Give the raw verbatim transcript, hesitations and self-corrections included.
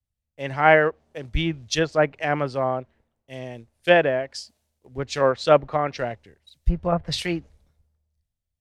and hire and be just like Amazon and FedEx, which are subcontractors. People off the street.